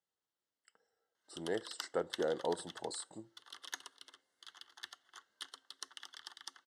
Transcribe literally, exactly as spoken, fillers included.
Zunächst stand hier ein Außenposten.